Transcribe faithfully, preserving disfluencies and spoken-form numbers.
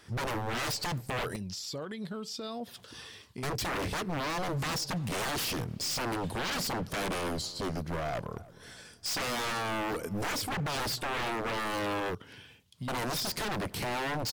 been arrested for inserting herself into a hit and run investigation, sending gruesome photos to the driver. So this would be a story where, you know, this is kind of a Karen